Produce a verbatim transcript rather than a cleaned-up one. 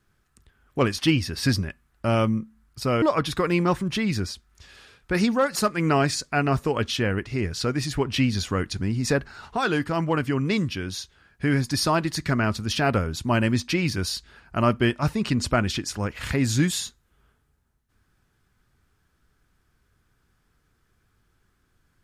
Well, it's Jesus, isn't it? Um, so look, I just got an email from Jesus. But he wrote something nice, and I thought I'd share it here. So this is what Jesus wrote to me. He said, "Hi, Luke, I'm one of your ninjas who has decided to come out of the shadows. My name is Jesus, and I've been, I think in Spanish it's like Jesus.